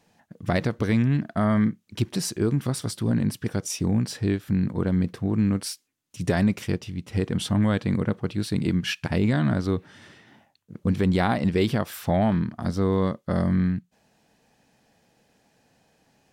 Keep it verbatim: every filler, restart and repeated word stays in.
weiterbringen. Ähm, gibt es irgendwas, was du an Inspirationshilfen oder Methoden nutzt, die deine Kreativität im Songwriting oder Producing eben steigern? Also, und wenn ja, in welcher Form? Also, ähm,